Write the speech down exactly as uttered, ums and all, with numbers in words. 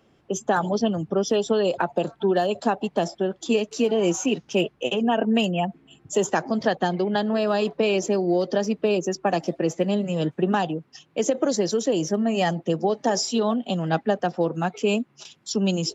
estamos en un proceso de apertura de cápita. ¿Esto qué quiere decir? Que en Armenia se está contratando una nueva I P S u otras I P S para que presten el nivel primario. Ese proceso se hizo mediante votación en una plataforma que suministró